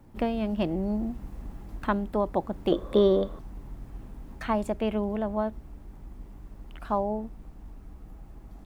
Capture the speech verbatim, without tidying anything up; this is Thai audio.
ก็ยังเห็นทำตัวปกติดีใครจะไปรู้แล้วว่าเขา